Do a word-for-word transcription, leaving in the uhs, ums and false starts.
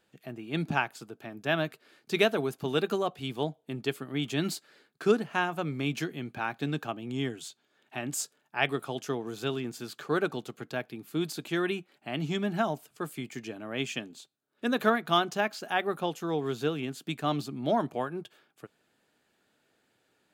and the impacts of the pandemic, together with political upheaval in different regions, could have a major impact in the coming years. Hence, agricultural resilience is critical to protecting food security and human health for future generations. In the current context, agricultural resilience becomes more important for